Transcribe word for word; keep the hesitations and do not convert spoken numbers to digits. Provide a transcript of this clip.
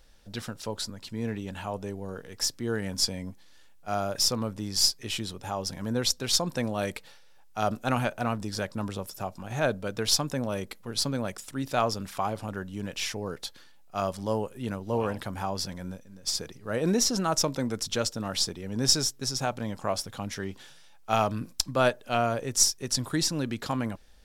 different folks in the community and how they were experiencing uh, some of these issues with housing. I mean, there's there's something like um, I don't have I don't have the exact numbers off the top of my head, but there's something like we're something like three thousand five hundred units short of low, you know, lower wow. income housing in the in this city, right? And this is not something that's just in our city. I mean, this is this is happening across the country, um, but uh, it's it's increasingly becoming a